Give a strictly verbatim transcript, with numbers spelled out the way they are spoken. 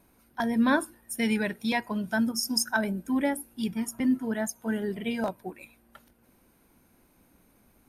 Además se divertía contando sus aventuras y desventuras por el río Apure.